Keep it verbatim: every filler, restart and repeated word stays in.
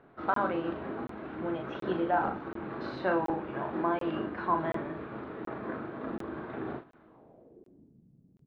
cloudy when it's heated up. So, you know, my common